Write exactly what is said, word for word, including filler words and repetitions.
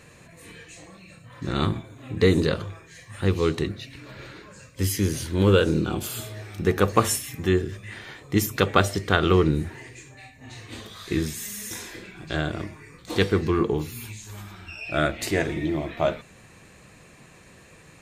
Now, danger, high voltage. This is more than enough. The capacity, the, this capacitor alone is uh, capable of uh, tearing you apart.